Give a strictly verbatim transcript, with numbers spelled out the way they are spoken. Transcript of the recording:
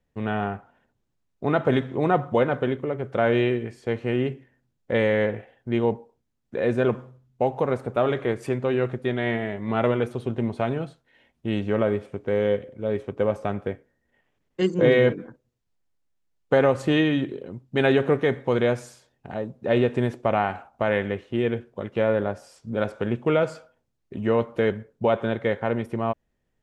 Una, una, peli- una buena película que trae C G I, eh, digo, es de lo poco rescatable que siento yo que tiene Marvel estos últimos años y yo la disfruté, la disfruté bastante. Es muy Eh, buena. pero sí, mira, yo creo que podrías, ahí, ahí ya tienes para, para elegir cualquiera de las, de las películas. Yo te voy a tener que dejar, mi estimado.